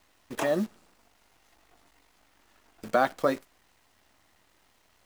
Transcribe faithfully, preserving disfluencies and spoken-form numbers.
the pin. The back plate